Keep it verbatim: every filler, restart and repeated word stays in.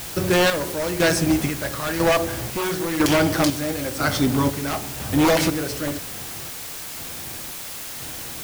there, or for all you guys who need to get that cardio up, here's where your run comes in and it's actually broken up, and you also get a strength